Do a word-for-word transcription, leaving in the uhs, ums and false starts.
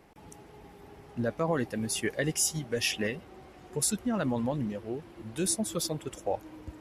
La parole est à Monsieur Alexis Bachelay, pour soutenir l'amendement numéro deux cent soixante-trois.